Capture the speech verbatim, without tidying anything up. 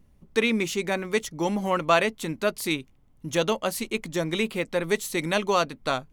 ਉੱਤਰੀ ਮਿਸ਼ੀਗਨ ਵਿੱਚ ਗੁੰਮ ਹੋਣ ਬਾਰੇ ਚਿੰਤਤ ਸੀ ਜਦੋਂ ਅਸੀਂ ਇੱਕ ਜੰਗਲੀ ਖੇਤਰ ਵਿੱਚ ਸਿਗਨਲ ਗੁਆ ਦਿੱਤਾ।